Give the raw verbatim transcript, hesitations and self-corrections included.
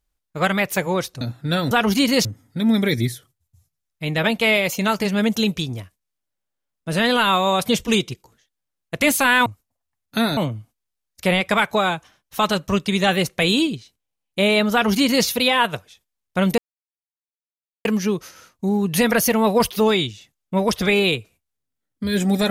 Agora metes a gosto. Ah, não. Usar os dias destes. Nem me lembrei disso. Ainda bem que é sinal que tens uma mente limpinha. Mas olhem lá, ó, senhores políticos. Atenção! Ah. Se querem acabar com a falta de produtividade deste país, é mudar os dias destes feriados. Para não termos o, o dezembro a ser um agosto dois. Um agosto B. Mas mudar